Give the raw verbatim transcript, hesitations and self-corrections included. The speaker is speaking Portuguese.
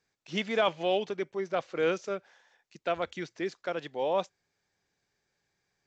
reviravolta depois da França, que tava aqui os três com cara de bosta.